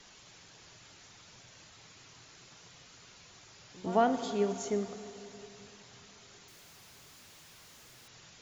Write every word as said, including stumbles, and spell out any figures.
Ван Хельсинг.